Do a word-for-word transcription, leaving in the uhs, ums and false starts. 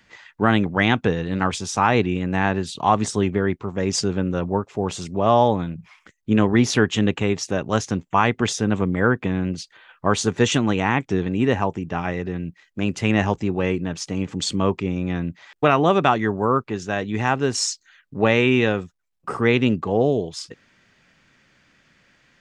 running rampant in our society. And that is obviously very pervasive in the workforce as well. And, you know, research indicates that less than five percent of Americans are sufficiently active and eat a healthy diet and maintain a healthy weight and abstain from smoking. And what I love about your work is that you have this way of creating goals.